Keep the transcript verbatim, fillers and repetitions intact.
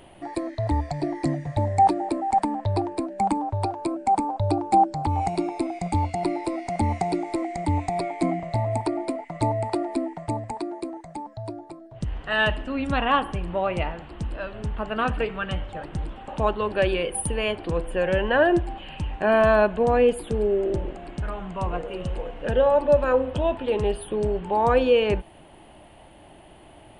Tu ima raznih boja, pa da napravimo neke od njih. Podloga je svetlo crna, boje su rombova, rombova, uklopljene su boje